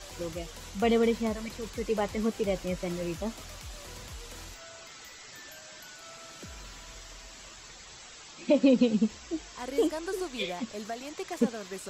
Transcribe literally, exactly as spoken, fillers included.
लोग हैं। बड़े बड़े शहरों में छोटी छोटी बातें होती रहती हैं senorita. Arriesgando su vida, el valiente cazador de